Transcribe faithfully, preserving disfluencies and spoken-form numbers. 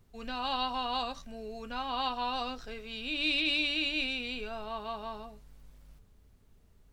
Munach, Munach, Via.